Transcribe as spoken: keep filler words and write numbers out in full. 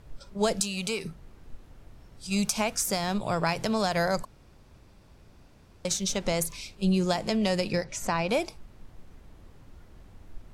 what do you do? You text them or write them a letter or relationship is, and you let them know that you're excited